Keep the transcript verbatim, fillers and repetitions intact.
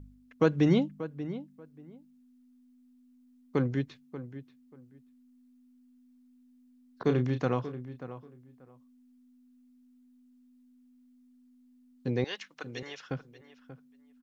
Je peux te baigner? Je peux te baigner? Je peux te baigner? Quoi le but? Quoi le but? Quoi le but? Quoi le but alors? Quoi le but alors? C'est une dinguerie, tu peux pas te baigner, frère.